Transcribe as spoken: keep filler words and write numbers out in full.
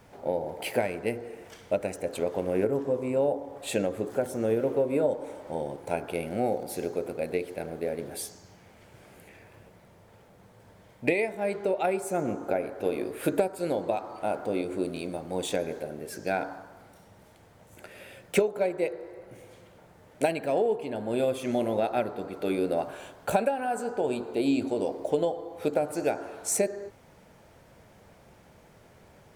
機会で、私たちはこの喜びを、主の復活の喜びを体験をすることができたのであります。礼拝と愛賛会という二つの場というふうに今申し上げたんですが、教会で何か大きな催し物があるときというのは、必ずと言っていいほどこの二つがセット